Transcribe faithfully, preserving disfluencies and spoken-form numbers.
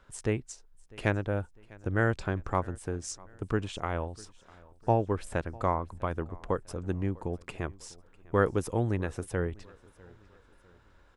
States, Canada, the Maritime Provinces, the British Isles, all were set agog by the reports of the new gold camps, where it was only necessary to